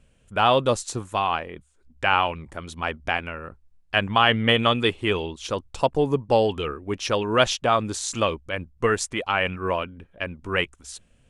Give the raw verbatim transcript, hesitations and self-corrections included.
Thou dost survive, down comes my banner, and my men on the hill shall topple the boulder which shall rush down the slope and burst the iron rod and break the